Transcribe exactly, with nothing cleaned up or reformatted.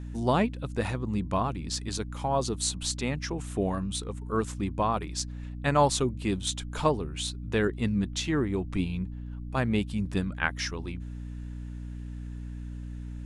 Light of the heavenly bodies is a cause of substantial forms of earthly bodies, and also gives to colors their immaterial being by making them actually